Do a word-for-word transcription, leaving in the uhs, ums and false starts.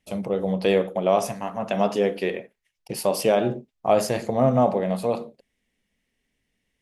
porque como te digo, como la base es más matemática que, que social, a veces es como, no, no, porque nosotros